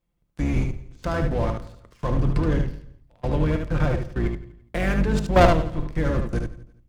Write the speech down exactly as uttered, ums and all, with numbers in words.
the sidewalks from the bridge all the way up to High Street, and as well took care of the